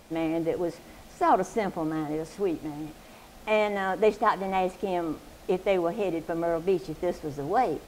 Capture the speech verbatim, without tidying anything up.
man that was sort of simple-minded, a sweet man. And uh, they stopped and asked him if they were headed for Myrtle Beach, if this was the way.